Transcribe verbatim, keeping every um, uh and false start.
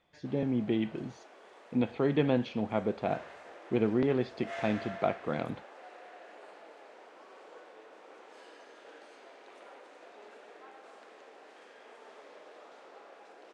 taxidermy beavers in a three-dimensional habitat with a realistic painted background.